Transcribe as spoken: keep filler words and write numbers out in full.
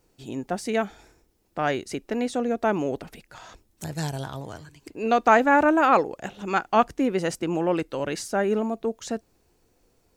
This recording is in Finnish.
hintaisia tai sitten niissä oli jotain muuta vikaa. Tai väärällä alueella. Niin. No tai väärällä alueella. Mä aktiivisesti, mulla oli torissa ilmoitukset.